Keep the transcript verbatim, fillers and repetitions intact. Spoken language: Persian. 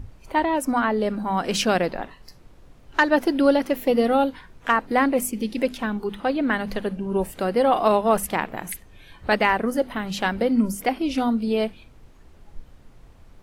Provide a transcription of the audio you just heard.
بیشتر از معلم‌ها اشاره دارد. البته دولت فدرال قبلا رسیدگی به کمبودهای مناطق دورافتاده را آغاز کرده است و در روز پنجشنبه نوزدهم ژانویه